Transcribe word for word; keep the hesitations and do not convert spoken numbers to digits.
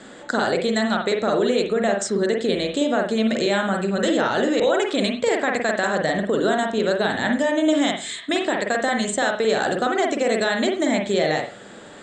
කාලෙකින් නම් අපේ පවුලේ ගොඩක් සුහද කෙනෙක් ඒ වගේම එයා මගේ හොඳ යාළුවෙක්. ඕන කෙනෙක්ට කටකතා හදන්න පුළුවන්. අපි ඒව ගණන් ගන්නේ නැහැ. මේ කටකතා නිසා අපේ යාළුකම නැති කරගන්නෙත් නැහැ කියලයි.